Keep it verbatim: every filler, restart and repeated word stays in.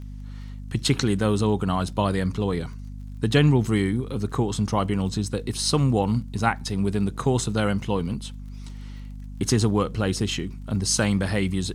particularly those organised by the employer. The general view of the courts and tribunals is that if someone is acting within the course of their employment, it is a workplace issue, and the same behaviours